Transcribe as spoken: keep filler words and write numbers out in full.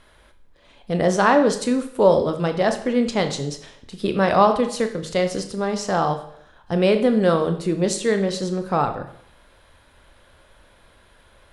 And as I was too full of my desperate intentions to keep my altered circumstances to myself, I made them known to Mister and Missus Micawber.